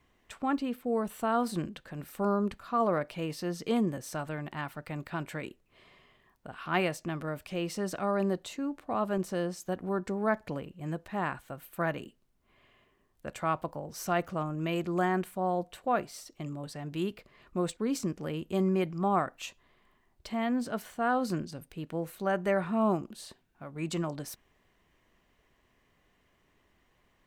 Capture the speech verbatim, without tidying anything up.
twenty-four thousand confirmed cholera cases in the southern African country. The highest number of cases are in the two provinces that were directly in the path of Freddy. The tropical cyclone made landfall twice in Mozambique, most recently in mid-March. Tens of thousands of people fled their homes. A regional dis-